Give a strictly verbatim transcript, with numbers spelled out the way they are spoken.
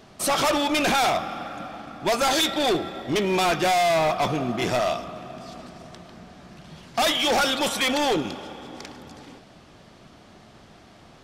सखरू मिन्हा वज़हिकू मिम्मा जाअहुम बिहा। अय्युहल मुस्लिमून,